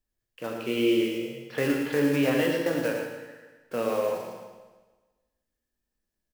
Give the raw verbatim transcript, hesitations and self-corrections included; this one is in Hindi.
क्योंकि थ्रिल थ्रिल भी है ना इसके अंदर। तो